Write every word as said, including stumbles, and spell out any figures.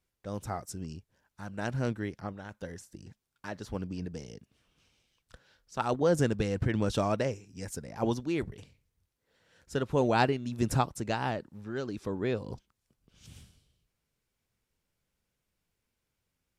Don't talk to me. I'm not hungry. I'm not thirsty. I just want to be in the bed. So I was in the bed pretty much all day yesterday. I was weary. To the point where I didn't even talk to God really for real.